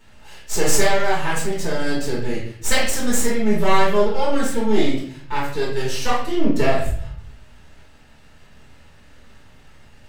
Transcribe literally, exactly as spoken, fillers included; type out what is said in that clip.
So Sarah has returned to the Sex and the City revival almost a week after the shocking death